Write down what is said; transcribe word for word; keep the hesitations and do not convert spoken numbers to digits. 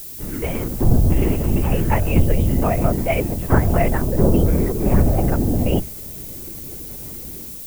I usually just going on stage and try and wear down the seat and pick up the feet.